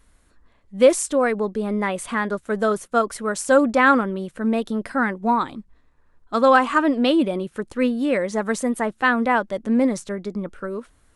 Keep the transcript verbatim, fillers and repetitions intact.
This story will be a nice handle for those folks who are so down on me for making currant wine, although I haven't made any for three years ever since I found out that the minister didn't approve.